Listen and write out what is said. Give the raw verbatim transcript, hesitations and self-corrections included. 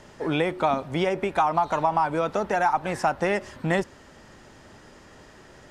ઉલ્લેખ વીઆઈપી કાળમાં કરવામાં આવ્યો હતો, ત્યારે આપણી સાથે